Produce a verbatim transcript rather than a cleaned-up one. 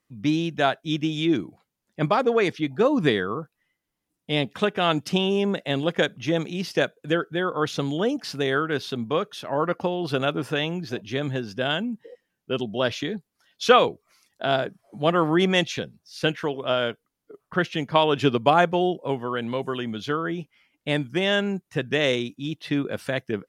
b dot e d u. And by the way, if you go there and click on team and look up Jim Estep, there, there are some links there to some books, articles, and other things that Jim has done that'll bless you. So, uh, want to re-mention Central uh, Christian College of the Bible over in Moberly, Missouri. And then today, E two Effective